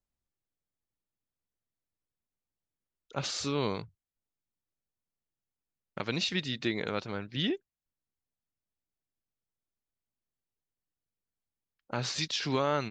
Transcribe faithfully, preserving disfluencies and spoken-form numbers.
Ach so. Aber nicht wie die Dinge. Warte mal, wie? Ah, Sichuan.